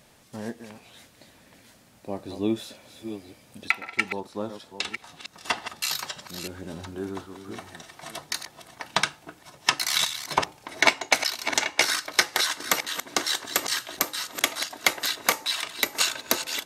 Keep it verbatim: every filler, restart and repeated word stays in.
Alright, block is loose. Just got two bolts left. I'm gonna go ahead and undo those real quick.